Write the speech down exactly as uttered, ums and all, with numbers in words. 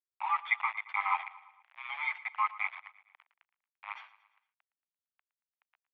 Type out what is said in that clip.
Orice condiționare nu este corect.